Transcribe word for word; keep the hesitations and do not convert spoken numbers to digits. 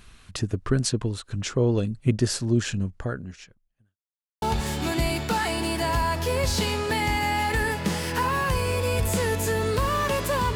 to the principles controlling a dissolution of partnership.